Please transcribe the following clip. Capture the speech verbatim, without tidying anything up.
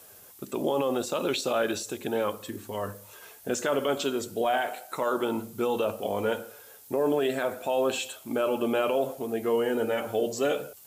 but the one on this other side is sticking out too far. And it's got a bunch of this black carbon buildup on it. Normally you have polished metal to metal when they go in and that holds it.